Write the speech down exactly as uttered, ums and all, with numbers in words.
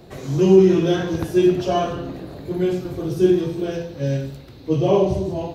newly elected city charter commissioner for the city of Flint, and for those who